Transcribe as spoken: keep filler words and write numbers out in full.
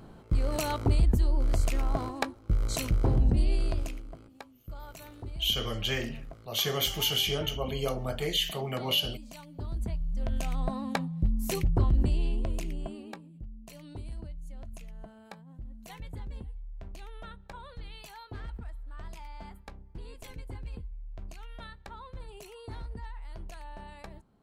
Segons ell, les seves possessions valia el mateix que una bossa mitja.